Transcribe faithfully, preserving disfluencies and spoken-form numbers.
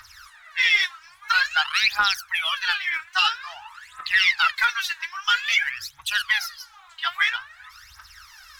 Eh, tras las rejas, privados de la libertad, no. Que acá nos sentimos más libres, muchas veces, que afuera.